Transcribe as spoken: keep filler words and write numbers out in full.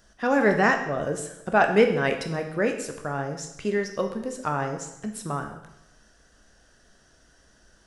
However that was, about midnight, to my great surprise, Peters opened his eyes and smiled.